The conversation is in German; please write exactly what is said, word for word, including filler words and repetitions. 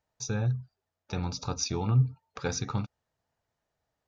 Demonstrationen, Pressekonferenzen